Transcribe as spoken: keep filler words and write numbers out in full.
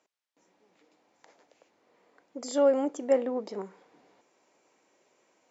джой мы тебя любим